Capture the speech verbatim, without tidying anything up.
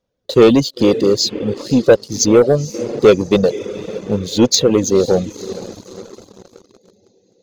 Natürlich geht es um Privatisierung der Gewinne, um Sozialisierung.